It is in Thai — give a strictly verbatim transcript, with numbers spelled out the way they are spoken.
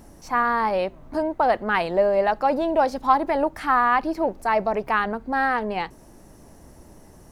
ใช่เพิ่งเปิดใหม่เลยแล้วก็ยิ่งโดยเฉพาะที่เป็นลูกค้าที่ถูกใจบริการมากๆเนี่ย